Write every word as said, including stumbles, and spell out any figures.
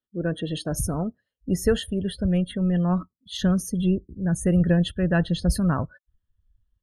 durante a gestação e seus filhos também tinham menor chance de nascerem grandes para a idade gestacional.